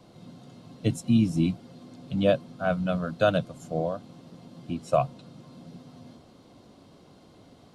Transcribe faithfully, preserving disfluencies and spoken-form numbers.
It's easy, and yet I've never done it before, he thought.